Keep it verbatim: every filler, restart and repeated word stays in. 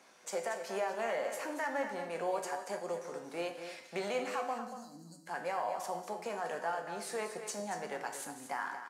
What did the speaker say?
제자 B양을 상담을 빌미로 자택으로 부른 뒤 밀린 학원과 언급하며 성폭행하려다 미수에 그친 혐의를 받습니다.